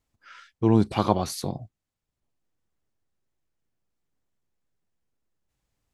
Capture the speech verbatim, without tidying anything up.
이런 데 다 가봤어.